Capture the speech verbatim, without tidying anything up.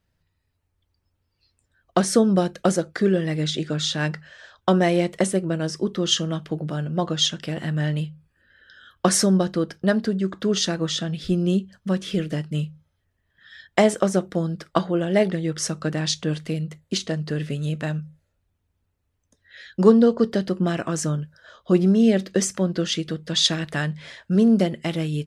A szombat az a különleges igazság, amelyet ezekben az utolsó napokban magasra kell emelni. A szombatot nem tudjuk túlságosan hinni vagy hirdetni. Ez az a pont, ahol a legnagyobb szakadás történt Isten törvényében. Gondolkodtatok már azon, hogy miért összpontosította sátán minden erejét